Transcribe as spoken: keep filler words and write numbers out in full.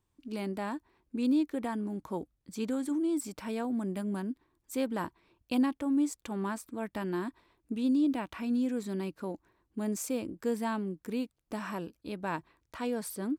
ग्लेन्टआ बिनि गोदान मुंखौ जिद'जौनि जिथाइयाव मोनदोंमोन जेब्ला एनाट'मिस्ट थ'मास व्हार्टनआ बिनि दाथायनि रुजुनायखौ मोनसे गोजाम ग्रीक दाहाल एबा थाय'सजों